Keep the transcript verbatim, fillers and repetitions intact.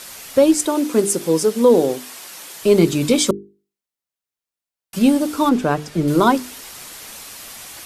based on principles of law. In a judicial, view the contract in light